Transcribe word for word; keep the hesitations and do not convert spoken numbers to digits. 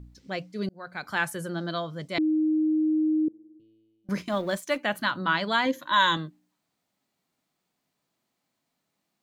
like doing workout classes in the middle of the day. Realistic. That's not my life. Um,